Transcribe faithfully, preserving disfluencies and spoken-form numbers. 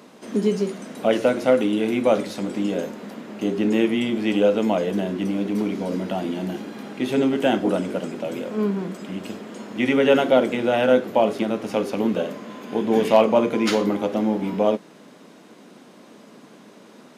जी जी अज तक साड़ी यही बदकिस्मती है कि जिन्ने भी वज़ीर आज़म आए ने जिन्नियां जमहूरी गौरमेंट आईयां ने किसी ने भी टाइम पूरा नहीं करन दिता गया। ठीक है जिहदी वजह ना करके ज़ाहिर है पॉलिसियां दा तसलसल हुंदा है वो दो साल बाद कदी गौरमेंट खत्म हो गई बाद